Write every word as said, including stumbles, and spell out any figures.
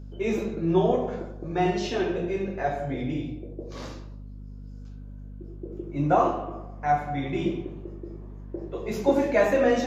is not mentioned in F B D. In the F B D, तो इसको फिर कैसे मेंशन